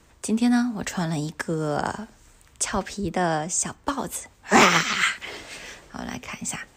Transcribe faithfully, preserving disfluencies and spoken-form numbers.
今天呢，我穿了一个俏皮的小豹子，啊，好，来看一下，